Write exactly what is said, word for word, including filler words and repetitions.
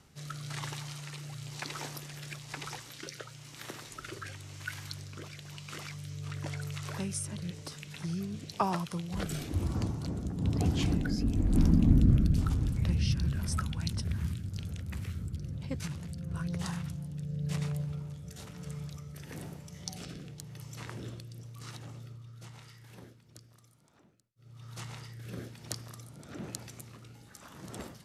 They said it. You are the one. They chose you. They showed us the way to them. Hidden like that.